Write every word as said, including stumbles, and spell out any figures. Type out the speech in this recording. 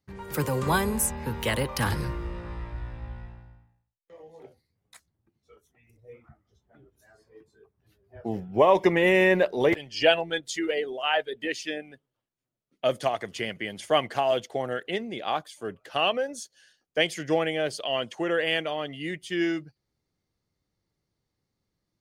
For the ones who get it done. Welcome in, ladies and gentlemen, to a live edition of Talk of Champions from College Corner in the Oxford Commons. Thanks for joining us on Twitter and on YouTube.